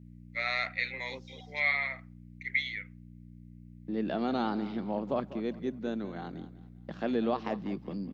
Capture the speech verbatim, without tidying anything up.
فالموضوع كبير. للأمانة يعني موضوع كبير جدا، ويعني يخلي الواحد يكون